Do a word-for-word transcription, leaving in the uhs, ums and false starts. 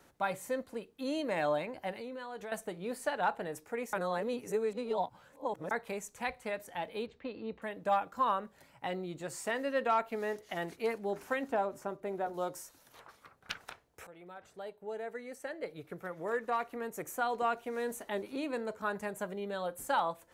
by simply emailing an email address that you set up, and it's pretty simple. In our case, techtips at h p e print dot com, and you just send it a document, and it will print out something that looks pretty much like whatever you send it. You can print Word documents, Excel documents, and even the contents of an email itself